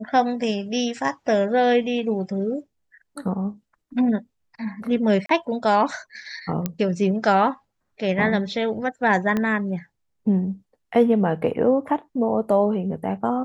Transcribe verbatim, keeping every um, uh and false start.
không thì đi phát tờ rơi, đi đủ thứ. Có. Ừ. Đi mời khách cũng có, Ờ. kiểu gì cũng có, kể ra Ờ. làm sale cũng vất vả gian nan nhỉ. Ừ. Ê, nhưng mà kiểu khách mua ô tô thì người ta có